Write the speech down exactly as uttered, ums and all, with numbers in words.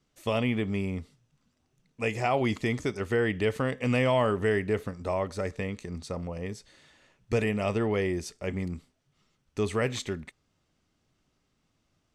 funny to me, like how we think that they're very different, and they are very different dogs, I think, in some ways, but in other ways, I mean, those registered